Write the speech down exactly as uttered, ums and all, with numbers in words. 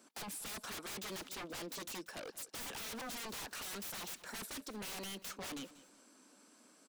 and full coverage in up to one to two coats. Visit olive and jane dot com slash perfect manny twenty.